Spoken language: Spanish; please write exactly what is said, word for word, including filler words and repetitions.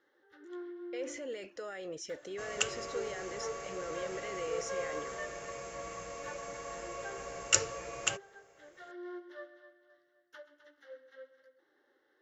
Es electo a iniciativa de los estudiantes en noviembre de ese año.